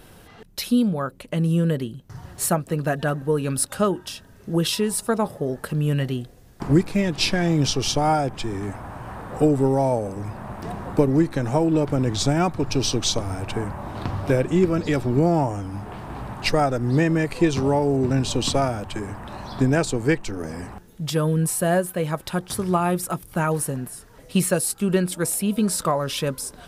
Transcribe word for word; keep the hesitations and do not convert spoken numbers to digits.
Teamwork and unity, something that Doug Williams' coach wishes for the whole community. We can't change society overall, but we can hold up an example to society that even if one try to mimic his role in society, then that's a victory. Jones says they have touched the lives of thousands. He says students receiving scholarships